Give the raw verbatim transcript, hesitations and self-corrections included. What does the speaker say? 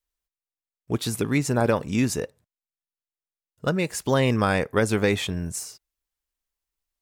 which is the reason I don't use it. Let me explain my reservations.